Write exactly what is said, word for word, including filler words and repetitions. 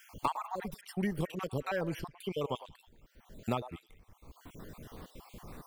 আমার বাড়িতে চুরির ঘটনা ঘটায় আমি সত্যি মর্মাহত। নাগরিক